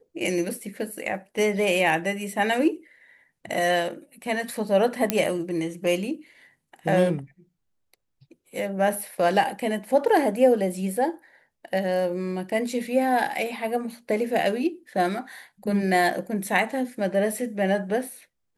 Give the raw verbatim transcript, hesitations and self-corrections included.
يعني بصي في ابتدائي اعدادي ثانوي، آه كانت فترات هادية قوي بالنسبة لي. آه تمام. بس فلا كانت فترة هادية ولذيذة. آه ما كانش فيها اي حاجة مختلفة قوي، فاهمة؟ مم. كنا كنت ساعتها في مدرسة بنات بس.